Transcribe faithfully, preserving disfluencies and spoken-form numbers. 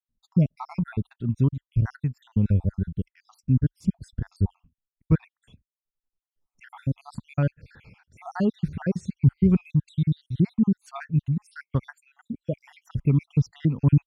Er arbeitet und so die traditionelle Rolle der ersten Bezugsperson übernimmt. Ja, erstmal, der alte, fleißige Hörenden-Team jeden zweiten Dienstag bereits nach der Einsatz gemacht ist und